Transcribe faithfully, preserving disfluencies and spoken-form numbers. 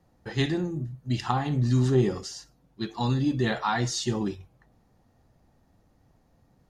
They are hidden behind blue veils, with only their eyes showing.